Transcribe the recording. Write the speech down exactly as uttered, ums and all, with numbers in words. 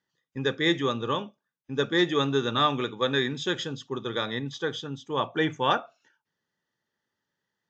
இந்த பேஜ் வந்துடும். இந்த பேஜ் வந்ததுன்னா உங்களுக்கு வந்து இன்ஸ்ட்ரக்ஷன்ஸ் கொடுத்துருக்காங்க. Instructions to apply for